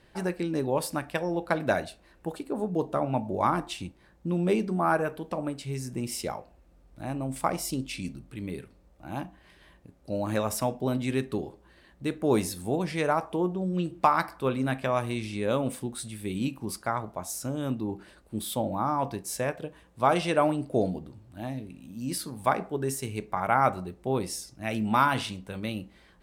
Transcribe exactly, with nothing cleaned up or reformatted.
daquele negócio naquela localidade. Por que que eu vou botar uma boate no meio de uma área totalmente residencial? Né? Não faz sentido, primeiro, né? Com relação ao plano diretor. Depois, vou gerar todo um impacto ali naquela região, fluxo de veículos, carro passando, com som alto, etcétera. Vai gerar um incômodo, né? E isso vai poder ser reparado depois, né? A imagem também